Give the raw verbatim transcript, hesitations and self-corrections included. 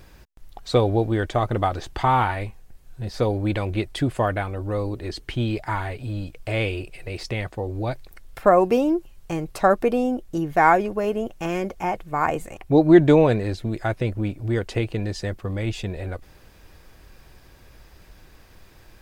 So what we are talking about is pi. And so we don't get too far down the road is P I E A, and they stand for what? Probing, interpreting, evaluating, and advising. What we're doing is we, I think we, we are taking this information and